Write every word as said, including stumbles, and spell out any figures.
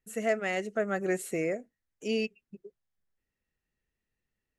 esse remédio para emagrecer. E